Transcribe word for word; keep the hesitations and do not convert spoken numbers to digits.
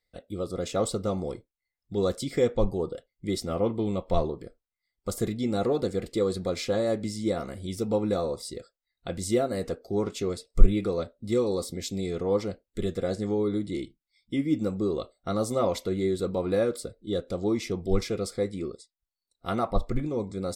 и возвращался домой. Была тихая погода, весь народ был на палубе. Посреди народа вертелась большая обезьяна и забавляла всех. Обезьяна эта корчилась, прыгала, делала смешные рожи, передразнивала людей. И видно было, она знала, что ею забавляются, и оттого еще больше расходилась. Она подпрыгнула к двенадцатиметровой